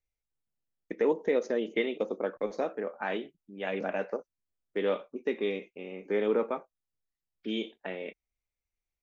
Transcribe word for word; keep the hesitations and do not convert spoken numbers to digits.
Que te guste o sea higiénico es otra cosa, pero hay y hay baratos. Pero viste que eh, estoy en Europa y eh,